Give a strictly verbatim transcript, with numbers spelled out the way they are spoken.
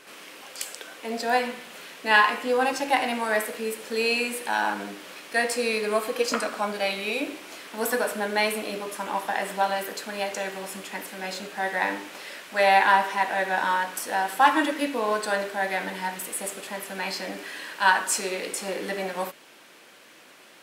Enjoy. Now, if you want to check out any more recipes, please um, go to the raw food kitchen dot com dot A U. I've also got some amazing ebooks on offer, as well as a twenty-eight day Raw Awesome Transformation program, where I've had over uh, five hundred people join the program and have a successful transformation uh, to, to living the raw.